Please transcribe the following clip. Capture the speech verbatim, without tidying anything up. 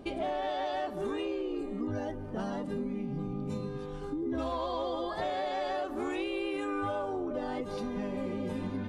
Every breath I breathe, know every road I take,